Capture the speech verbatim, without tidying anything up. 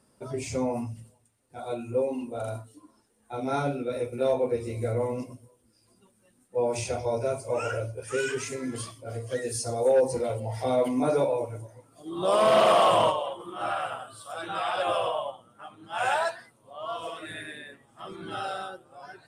شام تعلم و عمل و ابلاغ به دیگران با شهادت آورد به خیر بشیم. برکت صلوات بر محمد و آل محمد. اللهم صل علی محمد و آل محمد.